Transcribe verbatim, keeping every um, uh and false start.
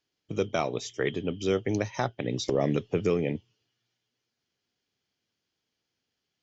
the balustrade and observing the happenings around the pavilion.